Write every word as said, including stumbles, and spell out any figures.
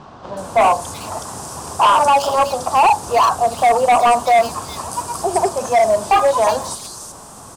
So, uh, like an open cut? Yeah, and so we don't want them to get an infection.